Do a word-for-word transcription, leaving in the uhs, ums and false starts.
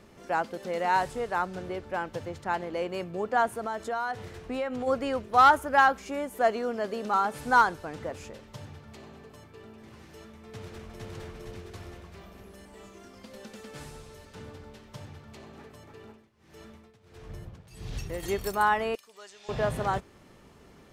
પ્રાપ્ત થઈ રહ્યા છે। રામ મંદિર પ્રાણ પ્રતિષ્ઠાને લઈને મોટા સમાચાર। પીએમ મોદી ઉપવાસ રાખશે, સરયુ નદીમાં સ્નાન પણ કરશે। જે પ્રમાણે ખૂબ જ મોટા સમાચાર।